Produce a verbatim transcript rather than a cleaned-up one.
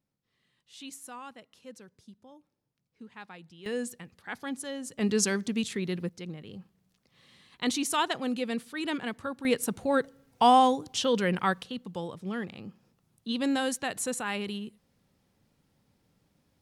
She saw that kids are people who have ideas and preferences and deserve to be treated with dignity. And she saw that when given freedom and appropriate support, all children are capable of learning, even those that society